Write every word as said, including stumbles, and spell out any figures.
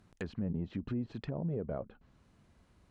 As many as you please to tell me about.